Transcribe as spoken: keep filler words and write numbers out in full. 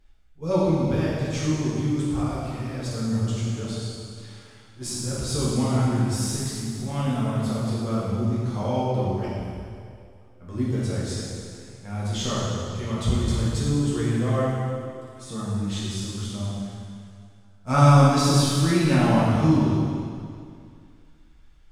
Welcome back to True Reviews Podcast. I'm your host, True Justice. This is episode one sixty-one, and I want to talk to you about a movie called The Ring. I believe that's how you say it. Now, it's a shark. It came out twenty twenty-two, it's rated R, starring Alicia Silverstone. Um, this is free now on Hulu.